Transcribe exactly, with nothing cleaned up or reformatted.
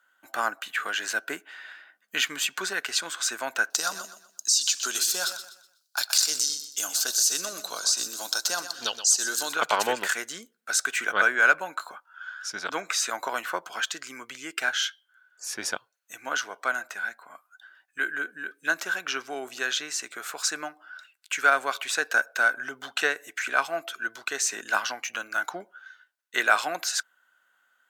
on parle, puis tu vois, j'ai zappé. Et je me suis posé la question sur ces ventes à terme, si tu peux les faire à crédit. Et en fait, c'est non, quoi. C'est une vente à terme. Non. C'est le vendeur qui fait le crédit parce que tu l'as ouais. pas eu à la banque, quoi. C'est ça. Donc, c'est encore une fois pour acheter de l'immobilier cash. C'est ça. Et moi, je vois pas l'intérêt, quoi. Le, le, le, l'intérêt que je vois au viager, c'est que forcément, tu vas avoir, tu sais, t'as, t'as le bouquet et puis la rente. Le bouquet, c'est l'argent que tu donnes d'un coup. Et la rente, c'est